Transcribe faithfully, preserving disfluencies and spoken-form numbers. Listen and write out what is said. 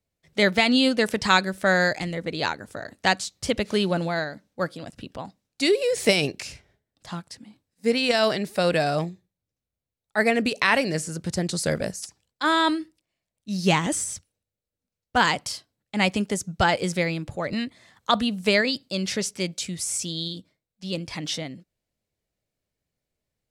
their venue, their photographer, and their videographer. That's typically when we're working with people. Do you think Talk to me. video and photo are going to be adding this as a potential service? Um, yes, but, and I think this but is very important, I'll be very interested to see the intention.